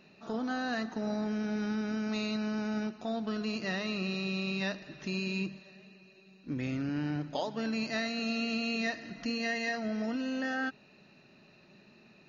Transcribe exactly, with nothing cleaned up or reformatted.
خَلَقْنَاكُم مِّن قَبْلِ أَن يَأْتِيَ مِن قَبْلِ أَن يَأْتِيَ يَوْمٌ لَّا